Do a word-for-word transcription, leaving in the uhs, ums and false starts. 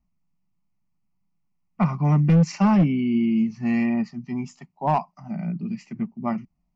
Ah, come ben sai, se, se veniste qua, eh, dovreste preoccuparvi.